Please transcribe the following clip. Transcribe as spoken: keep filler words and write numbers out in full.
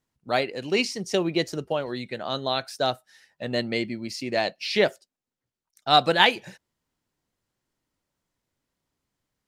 right? At least until we get to the point where you can unlock stuff, and then maybe we see that shift. Uh, but I...